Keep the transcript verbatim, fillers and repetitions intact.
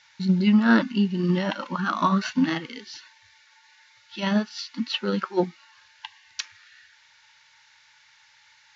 just do not even know how awesome that is. Yeah, that's, that's really cool.